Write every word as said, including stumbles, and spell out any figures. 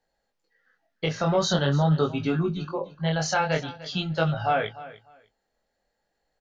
È famoso nel mondo videoludico nella saga di Kingdom Hearts.